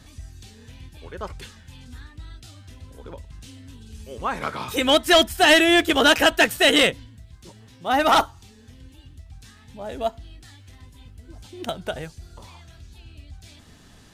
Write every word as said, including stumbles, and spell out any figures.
俺だって、俺はお前らが気持ちを伝える勇気もなかったくせに、前は前はなんだよ。